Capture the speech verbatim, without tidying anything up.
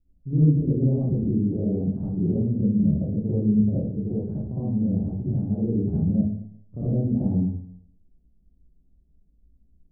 รุ่นที่จะเรียกว่าเป็น ซี อี โอ นะครับหรือว่าเป็นเหมือนกับเป็นตัวอินเตอร์เป็นตัวคัสตอมเนี่ยนะครับที่ทางฮาร์เลย์เดวิดสันเนี่ยเขาได้มีการ